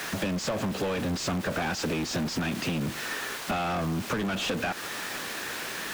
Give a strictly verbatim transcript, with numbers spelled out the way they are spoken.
I've been self-employed in some capacity since nineteen. Um, pretty much at that